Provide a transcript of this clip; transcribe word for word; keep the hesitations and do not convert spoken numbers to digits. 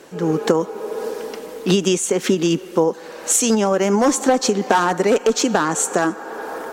Gli disse Filippo: Signore, mostraci il Padre e ci basta.